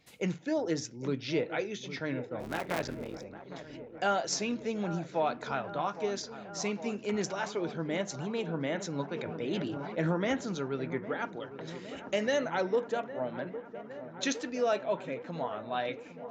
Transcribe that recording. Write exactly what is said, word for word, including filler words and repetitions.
And Phil is legit. I used to train with Phil, and that guy's amazing. Uh, same thing when he fought Kyle Dawkins. Same thing in his last fight with Hermansson. He made Hermansson look like a baby, and Hermansson's a really good grappler. And then I looked up Roman just to be like, okay, come on, like,